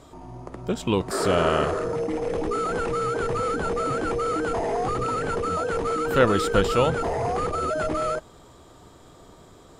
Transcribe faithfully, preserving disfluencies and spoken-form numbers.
This looks uh, very special.